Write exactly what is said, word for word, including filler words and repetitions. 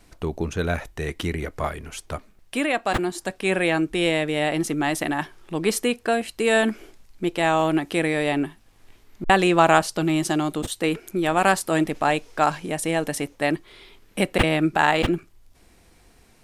tapahtuu, kun se lähtee kirjapainosta? Kirjapainosta Kirjan tie vie ensimmäisenä logistiikkayhtiöön, mikä on kirjojen välivarasto niin sanotusti ja varastointipaikka ja sieltä sitten eteenpäin.